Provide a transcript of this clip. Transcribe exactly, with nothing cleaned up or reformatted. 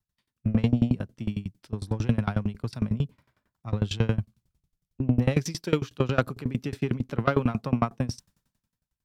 mení a tí, to zloženie nájomníkov sa mení, ale že neexistuje už to, že ako keby tie firmy trvajú na tom mať ten